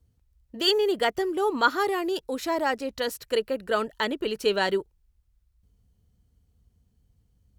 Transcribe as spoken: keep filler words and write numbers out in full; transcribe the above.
దీనిని గతంలో మహారాణి ఉషారాజే ట్రస్ట్ క్రికెట్ గ్రౌండ్ అని పిలిచేవారు.